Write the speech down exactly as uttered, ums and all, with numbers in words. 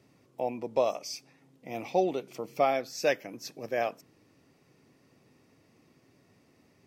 on the bus and hold it for five seconds without